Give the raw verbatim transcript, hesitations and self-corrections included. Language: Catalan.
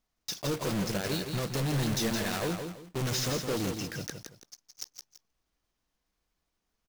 Al contrari, no tenen en general una fe política.